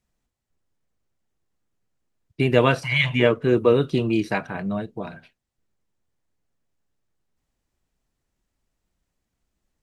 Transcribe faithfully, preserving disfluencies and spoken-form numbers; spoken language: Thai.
จริงแต่ว่าเสียอย่างเดียวคือเบอร์เกอร์คิงมีสาขาน้อยกว่า